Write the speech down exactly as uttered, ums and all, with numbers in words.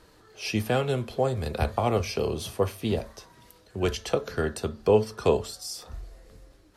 She found employment at auto shows for Fiat, which took her to both coasts.